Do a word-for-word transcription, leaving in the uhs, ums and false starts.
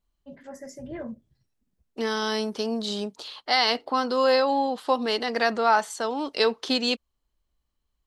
e que você seguiu. Ah, entendi. É, quando eu formei na graduação, eu queria